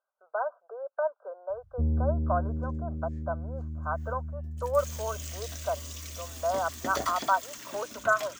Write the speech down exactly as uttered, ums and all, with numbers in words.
बस डे पर चेन्नई के कई कॉलेजों के बदतमीज छात्रों की तोड़ फोड़ देखकर तो मैं अपना आपा ही खो चुका हूँ।